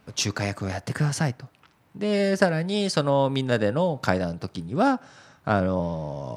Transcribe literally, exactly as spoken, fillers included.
仲介役をやってくださいと。でさらにそのみんなでの会談の時にはあの